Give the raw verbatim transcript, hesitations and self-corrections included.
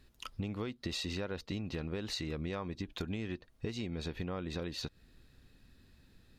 ning võitis siis järjest Indian Wellsi ja Miami tippturniirid, esimese finaalis alistas